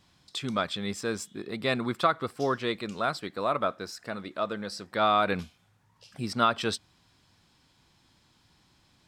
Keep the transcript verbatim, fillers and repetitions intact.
too much. And he says, again, we've talked before, Jake, and last week a lot about this kind of the otherness of God, and he's not just